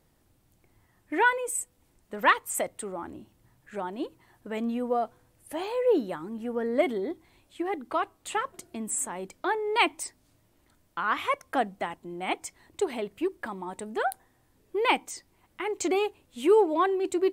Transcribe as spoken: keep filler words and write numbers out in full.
Ronnie's, the rat said to Ronnie, Ronnie, when you were very young, you were little, you had got trapped inside a net. I had cut that net to help you come out of the net. And today you want me to be